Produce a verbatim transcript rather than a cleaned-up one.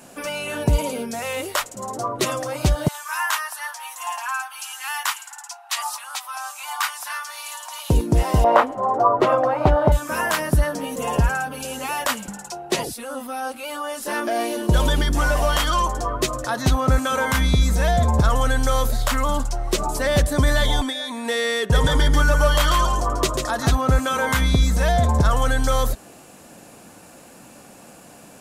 Don't make me pull up on you. I just wanna know the reason. I wanna know if it's true. Say it to me like you mean it. Don't make me pull up on you. I just wanna know the reason. I wanna know if